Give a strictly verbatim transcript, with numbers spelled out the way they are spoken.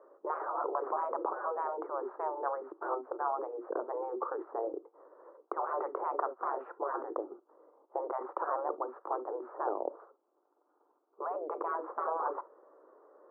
Now it was laid upon them to assume the responsibilities of a new crusade, to undertake a fresh martyrdom, and this time it was for themselves. Leagued against them was